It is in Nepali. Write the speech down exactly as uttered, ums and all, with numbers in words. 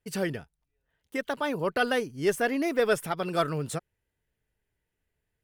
छैन। के तपाईँ होटललाई यसरी नै व्यवस्थापन गर्नुहुन्छ?